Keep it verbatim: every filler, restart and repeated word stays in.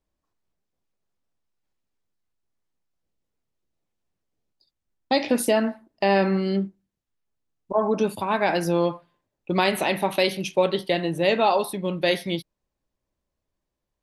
Hi Christian, ähm, boah, gute Frage. Also du meinst einfach, welchen Sport ich gerne selber ausübe und welchen ich.